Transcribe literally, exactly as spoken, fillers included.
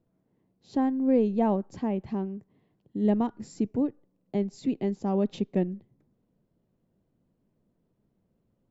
Shan Rui Yao Cai Tang Lemak Siput and sweet and Sour Chicken